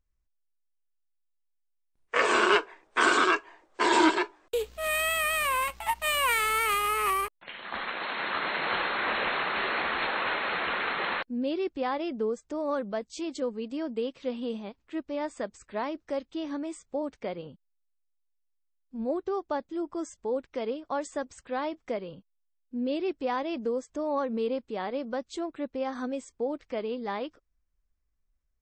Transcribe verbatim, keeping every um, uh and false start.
मेरे प्यारे दोस्तों और बच्चे जो वीडियो देख रहे हैं, कृपया सब्सक्राइब करके हमें सपोर्ट करें। मोटू पतलू को सपोर्ट करें और सब्सक्राइब करें। मेरे प्यारे दोस्तों और मेरे प्यारे बच्चों, कृपया हमें सपोर्ट करें, लाइक